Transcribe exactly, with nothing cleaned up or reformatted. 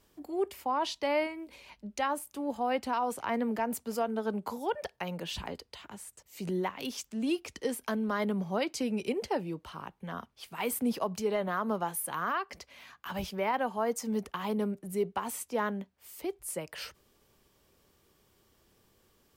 gut vorstellen, dass du heute aus einem ganz besonderen Grund eingeschaltet hast. Vielleicht liegt es an meinem heutigen Interviewpartner. Ich weiß nicht, ob dir der Name was sagt, aber ich werde heute mit einem Sebastian Fitzek sprechen.